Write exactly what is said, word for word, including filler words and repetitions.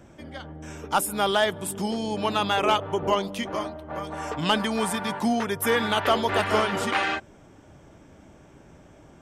Asina life bu school, mona my rap bu bunky. Mandi wunzi di cool, the ten nata moka country.